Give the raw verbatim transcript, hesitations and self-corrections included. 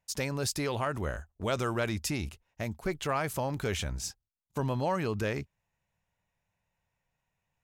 stainless steel hardware, weather-ready teak, and quick-dry foam cushions. For Memorial Day,